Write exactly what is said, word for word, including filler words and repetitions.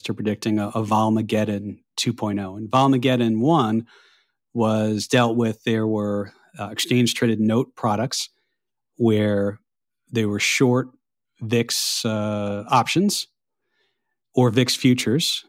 to predicting a, a Volmageddon two point oh. And Volmageddon one was dealt with, there were uh, exchange-traded note products where they were short V I X uh, options or V I X futures,